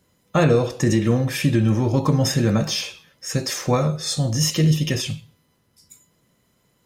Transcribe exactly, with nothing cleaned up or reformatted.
Alors Teddy Long fit de nouveau recommencer le match, cette fois sans disqualification.